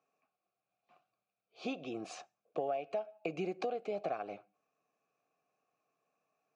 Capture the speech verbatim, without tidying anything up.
Higgins, poeta e direttore teatrale.